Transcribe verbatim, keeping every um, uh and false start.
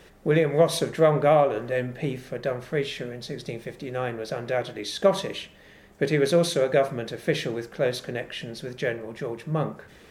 William Ross of Drumgarland, M P for Dumfriesshire in sixteen fifty-nine, was undoubtedly Scottish, but he was also a government official with close connections with General George Monk.